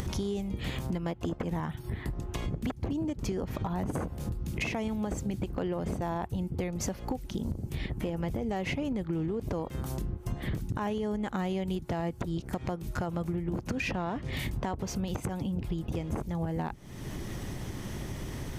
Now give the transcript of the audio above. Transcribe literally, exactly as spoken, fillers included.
skin na matitira. Between the two of us, siya yung mas meticulosa in terms of cooking. Kaya madalas siya yung nagluluto. Ayaw na ayaw ni Daddy kapag ka magluluto siya tapos may isang ingredients na wala.